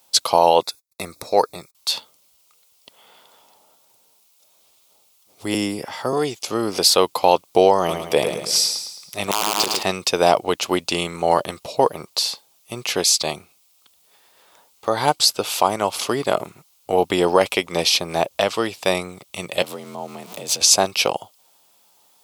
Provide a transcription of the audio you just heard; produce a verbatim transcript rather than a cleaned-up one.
It's called important. We hurry through the so-called boring things in order to tend to that which we deem more important, interesting. Perhaps the final freedom will be a recognition that everything in every moment is essential.